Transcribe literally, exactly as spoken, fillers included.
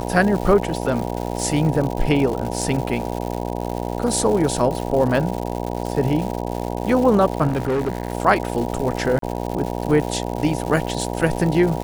Tanir approaches them, seeing them pale and sinking. "Console yourselves, poor men," said he. "You will not undergo the frightful torture with which these wretches threatened you.